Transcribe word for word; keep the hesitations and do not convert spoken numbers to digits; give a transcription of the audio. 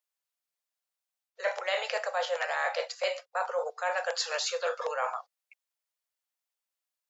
La polèmica que va generar aquest fet va provocar la cancel·lació del programa.